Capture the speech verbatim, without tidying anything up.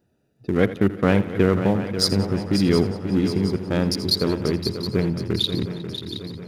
Director Frank Darabont sent a video greeting the fans who celebrated the anniversary.